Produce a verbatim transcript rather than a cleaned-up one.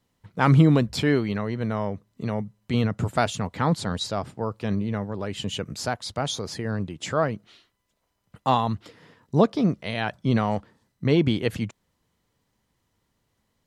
I'm human too, you know, even though, you know, being a professional counselor and stuff, working, you know, relationship and sex specialist here in Detroit, um, looking at, you know, maybe if you